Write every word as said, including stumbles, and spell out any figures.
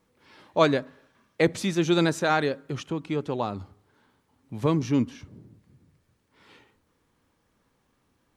Olha, é preciso ajuda nessa área? Eu estou aqui ao teu lado. Vamos juntos.